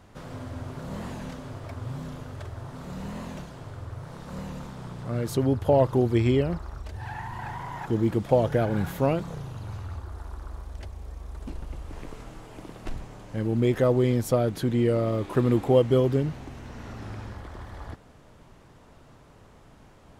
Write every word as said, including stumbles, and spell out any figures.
Alright, so we'll park over here. So we can park out in front. And we'll make our way inside to the uh, criminal court building.